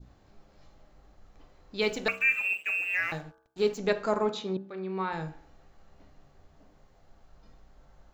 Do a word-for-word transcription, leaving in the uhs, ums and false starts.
Я тебя... Я тебя, короче, не понимаю.